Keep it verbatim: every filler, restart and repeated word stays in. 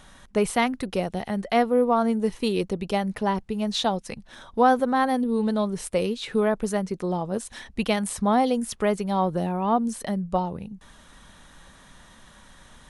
They sang together, and everyone in the theater began clapping and shouting, while the man and woman on the stage, who represented lovers, began smiling, spreading out their arms and bowing.